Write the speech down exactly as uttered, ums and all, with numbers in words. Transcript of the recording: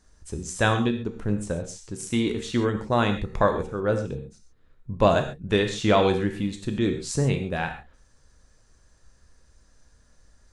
and sounded the princess to see if she were inclined to part with her residence. But this she always refused to do, saying that